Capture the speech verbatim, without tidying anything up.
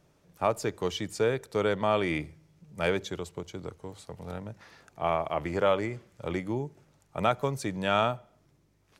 há cé Košice, ktoré mali najväčší rozpočet, ako samozrejme, a, a vyhrali ligu. A na konci dňa